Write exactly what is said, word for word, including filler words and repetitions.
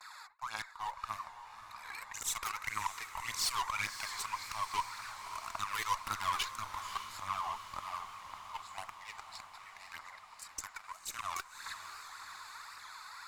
Poi ecco, sono state le prime volte in comizio parente che sono stato, non mi ricordo che la città abbastanza cosmopolita, senza professionale.